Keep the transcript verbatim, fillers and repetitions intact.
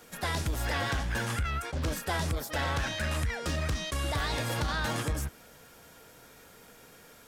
Gusta, gusta, gusta.